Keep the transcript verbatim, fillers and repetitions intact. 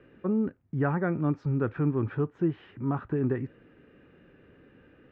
Jahrgang neunzehnhundertfünfundvierzig, machte in der